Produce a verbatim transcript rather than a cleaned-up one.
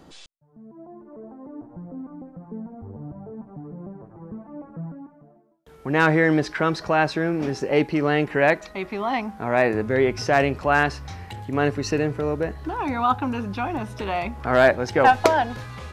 We're now here in Miz Crump's classroom. This is A P Lang, correct? A P Lang. All right, it's a very exciting class. Do you mind if we sit in for a little bit? No, you're welcome to join us today. All right, let's go. Have fun.